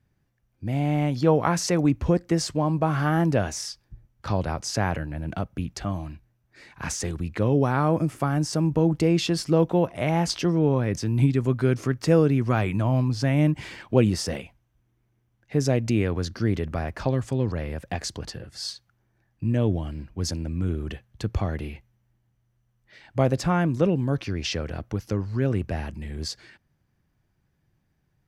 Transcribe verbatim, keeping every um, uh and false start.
"Man, yo, I say we put this one behind us," called out Saturn in an upbeat tone. "I say we go out and find some bodacious local asteroids in need of a good fertility rite, know what I'm saying? What do you say?" His idea was greeted by a colorful array of expletives. No one was in the mood to party. By the time little Mercury showed up with the really bad news,